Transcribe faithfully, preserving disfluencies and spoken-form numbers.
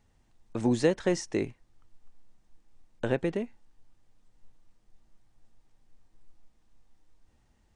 Vous êtes resté. Répétez.